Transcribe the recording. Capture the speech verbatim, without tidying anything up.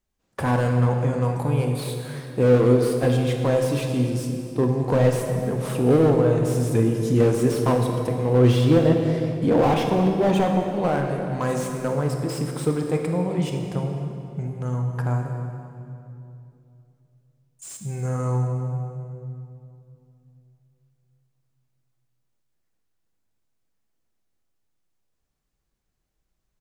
Cara, não, eu não conheço. Eu, eu- a gente conhece os que assim, todo mundo conhece né, o Flow, é, esses aí que às vezes falam sobre tecnologia, né? E eu acho que é um linguajar popular, né? Mas não é específico sobre tecnologia, então não, cara. Não.